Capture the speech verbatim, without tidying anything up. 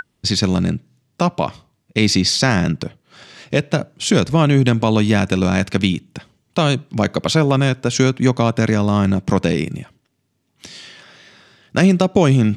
siis sellainen tapa, ei siis sääntö, että syöt vaan yhden pallon jäätelöä etkä viittä. Tai vaikkapa sellainen, että syöt joka aterialla aina proteiinia. Näihin tapoihin